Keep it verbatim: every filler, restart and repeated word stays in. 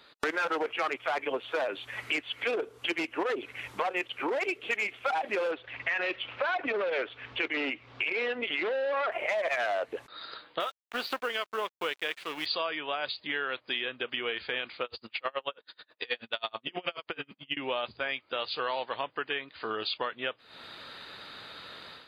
Remember what Johnny Fabulous says. It's good to be great, but it's great to be fabulous, and it's fabulous to be in your head. Uh, just to bring up real quick, actually, we saw you last year at the N W A Fan Fest in Charlotte, and um, you went up and you uh, thanked uh, Sir Oliver Humperdinck for smarting you up.